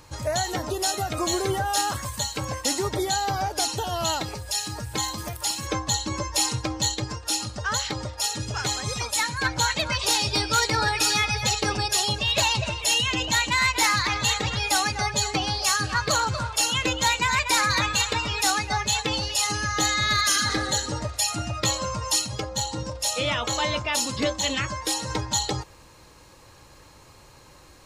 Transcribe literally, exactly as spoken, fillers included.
ए नक्की ना जा कुमड़िया हिजू पिया दत्ता आ पापा जी संग कोडी में है जे गोडोड़िया से तुम नीनी रे रियड़ कना डाले में रोदोनी में यहां को रियड़ कना डाले में रोदोनी में ए ऊपर का बुझे के ना